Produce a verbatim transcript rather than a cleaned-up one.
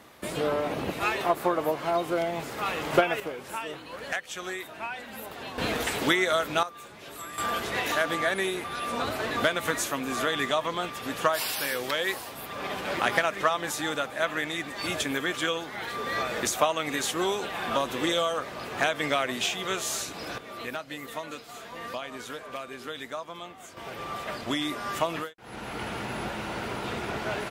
Uh, affordable housing, benefits. Actually, we are not having any benefits from the Israeli government. We try to stay away. I cannot promise you that every need, each individual is following this rule, but we are having our yeshivas. They're not being funded by the, Isra by the Israeli government. We fundraise.